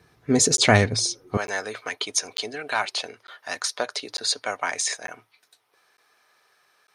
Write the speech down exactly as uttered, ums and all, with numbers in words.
Missus Travis, when I leave my kids in kindergarten, I expect you to supervise them.